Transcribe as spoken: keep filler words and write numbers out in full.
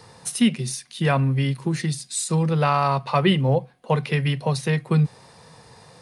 sciigis, kiam vi kuŝis sur la pavimo, por ke vi poste kun